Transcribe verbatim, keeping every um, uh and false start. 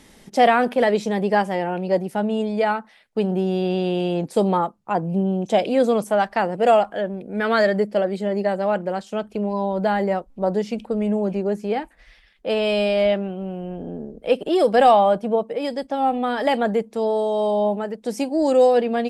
C'era anche la vicina di casa che era un'amica di famiglia, quindi insomma, a- mm, cioè, io sono stata a casa, però eh, mia madre ha detto alla vicina di casa, guarda, lascio un attimo Dalia, vado cinque minuti così, eh. E, mm, e io però, tipo, io ho detto a mamma, lei mi ha detto, mi ha detto sicuro, rimani